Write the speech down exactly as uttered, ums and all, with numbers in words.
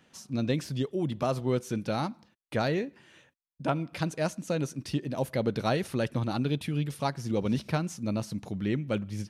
Und dann denkst du dir, oh, die Buzzwords sind da, geil. Dann kann es erstens sein, dass in, in Aufgabe drei vielleicht noch eine andere Theorie gefragt ist, die du aber nicht kannst. Und dann hast du ein Problem, weil du diese